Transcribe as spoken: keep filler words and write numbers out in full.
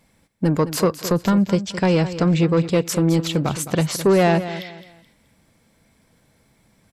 Nebo co, co tam teďka je v tom životě, co mě třeba stresuje.